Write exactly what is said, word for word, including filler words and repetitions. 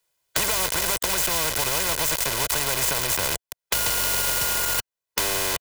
Privat tomber sur un répondeur, il va penser que c'est le vôtre et il va laisser un message.